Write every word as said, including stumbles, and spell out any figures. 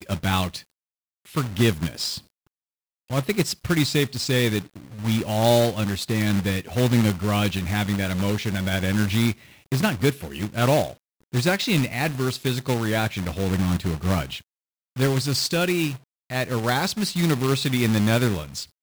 about forgiveness. Well, I think it's pretty safe to say that we all understand that holding a grudge and having that emotion and that energy is not good for you at all. There's actually an adverse physical reaction to holding on to a grudge. There was a study at Erasmus University in the Netherlands